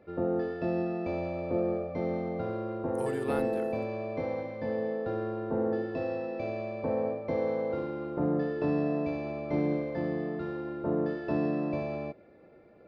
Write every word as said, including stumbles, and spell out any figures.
Audiolandr.